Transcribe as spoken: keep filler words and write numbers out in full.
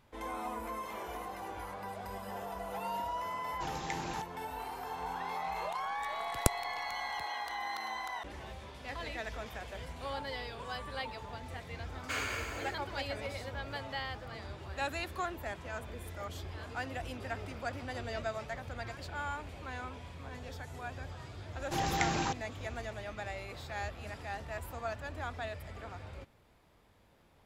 Értékeld a koncertet? Ó, nagyon jó volt, a legjobb koncert életemben. Nem tudom, hogy az életemben, de, de nagyon jó volt. De az év koncertje, az biztos. Ja. Annyira interaktív volt, így nagyon-nagyon bevonták a tömeget, és ah, nagyon, nagyon ügyesek voltak. Az összes mindenki ilyen nagyon-nagyon beleéléssel énekelte, szóval a Twenty One Pilots egy rohadt